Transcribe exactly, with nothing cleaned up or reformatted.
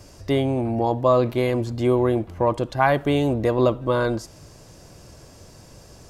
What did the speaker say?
mobile games during prototyping development.